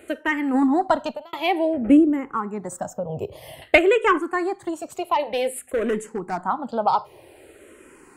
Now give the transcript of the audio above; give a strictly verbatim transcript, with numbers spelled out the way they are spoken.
सकता है नोन हो, पर कितना है वो भी मैं आगे डिस्कस करूंगी। पहले क्या होता था, ये three sixty five days college होता था, मतलब आप